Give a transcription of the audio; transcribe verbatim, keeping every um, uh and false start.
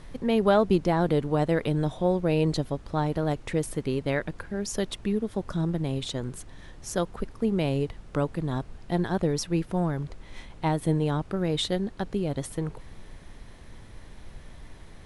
It may well be doubted whether in the whole range of applied electricity there occur such beautiful combinations, so quickly made, broken up, and others reformed, as in the operation of the Edison